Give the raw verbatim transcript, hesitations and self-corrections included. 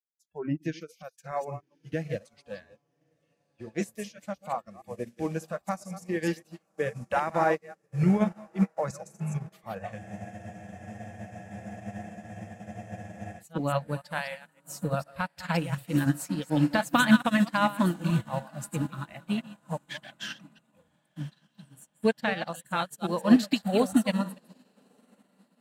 politisches Vertrauen wiederherzustellen. Juristische Verfahren vor dem Bundesverfassungsgericht werden dabei nur im äußersten Notfall zur Urteil zur Parteienfinanzierung. Das war ein Kommentar von Uli Haug aus dem A R D-Hauptstadtstudio. Urteil aus Karlsruhe und die großen Demonstrationen